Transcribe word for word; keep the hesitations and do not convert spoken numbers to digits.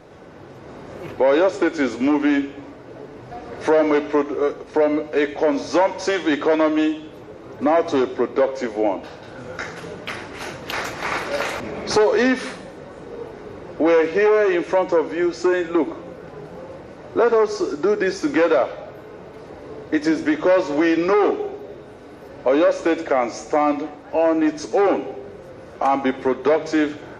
But Oyo State is moving from a, uh, from a consumptive economy now to a productive one. So if we're here in front of you saying, look, let us do this together, it is because we know Oyo State can stand on its own and be productive